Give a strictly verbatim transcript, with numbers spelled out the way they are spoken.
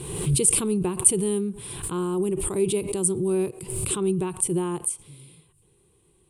just coming back to them. Uh, when a project doesn't work, coming back to that.